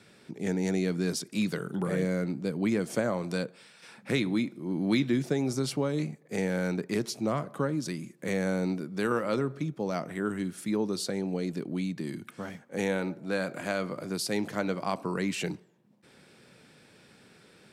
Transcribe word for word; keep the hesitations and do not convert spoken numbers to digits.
in any of this either. Right. And that we have found that, hey, we we do things this way, and it's not crazy. And there are other people out here who feel the same way that we do, right? And that have the same kind of operation.